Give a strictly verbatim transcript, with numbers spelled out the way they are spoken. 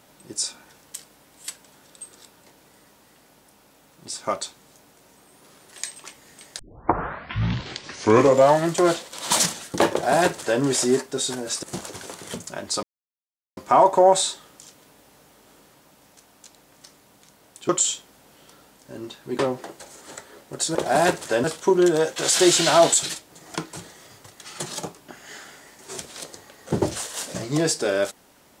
it's it's hot. Further down into it, and then we see it, and some power cores, and we go. What's that? And then let's pull it, uh, the station out. And here's the